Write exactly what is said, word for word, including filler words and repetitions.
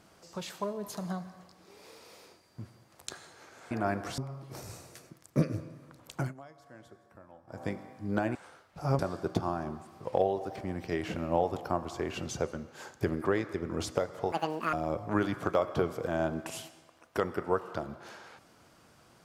push forward somehow? ninety-nine percent. I mean, my experience with the Colonel, I think ninety percent of the time, all of the communication and all the conversations have been, they've been great, they've been respectful, uh, really productive, and gotten good work done.